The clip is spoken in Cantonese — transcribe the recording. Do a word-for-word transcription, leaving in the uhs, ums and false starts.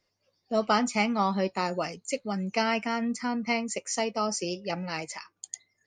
老闆請我去大圍積運街間餐廳食西多士飲奶茶